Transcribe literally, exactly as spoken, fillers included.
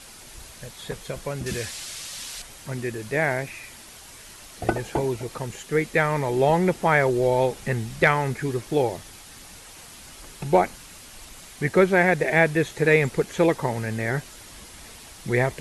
that sits up under the under the dash, and this hose will come straight down along the firewall and down through the floor. But because I had to add this today and put silicone in there, we have to